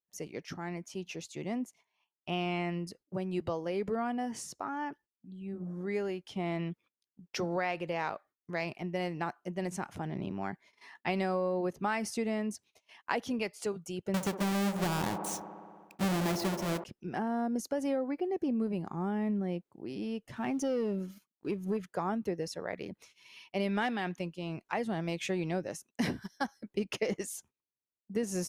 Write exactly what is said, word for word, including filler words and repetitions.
that you're trying to teach your students. And when you belabor on a spot, you really can drag it out, right? And then it not and then it's not fun anymore. I know with my students, I can get so deep into things that you know, my students are like, uh, Miss Buzzy, are we going to be moving on? Like, we kind of we've we've gone through this already. And in my mind, I'm thinking, I just want to make sure you know this because this is